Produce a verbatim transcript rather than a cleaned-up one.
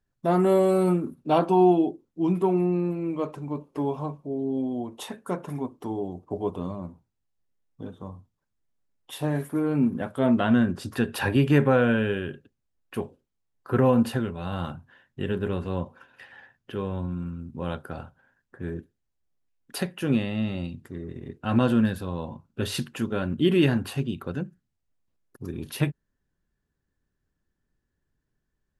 나는, 나도 운동 같은 것도 하고, 책 같은 것도 보거든. 그래서 책은 약간 나는 진짜 자기 개발 쪽 그런 책을 봐. 예를 들어서 좀, 뭐랄까, 그 책 중에 그 아마존에서 몇십 주간 일 위 한 책이 있거든? 그 책,